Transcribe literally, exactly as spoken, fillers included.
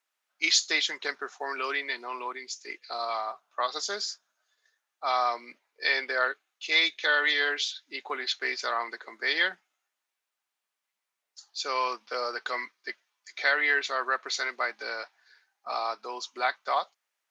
each station can perform loading and unloading state uh, processes. Um, and there are K carriers equally spaced around the conveyor. So the, the, com the, the carriers are represented by the uh, those black dots.